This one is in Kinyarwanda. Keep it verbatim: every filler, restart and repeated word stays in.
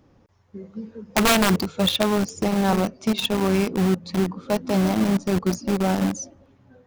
Abana dufasha bose ni abatishoboye ubu turi gufatanya n'inzego z'ibanze.